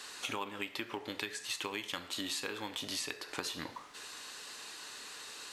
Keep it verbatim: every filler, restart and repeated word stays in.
qu'il aurait mérité pour le contexte historique un petit seize ou un petit dix-sept, facilement.